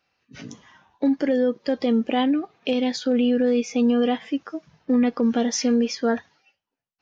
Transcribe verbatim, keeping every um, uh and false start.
Un producto temprano era su libro de diseño gráfico, "Una comparación visual".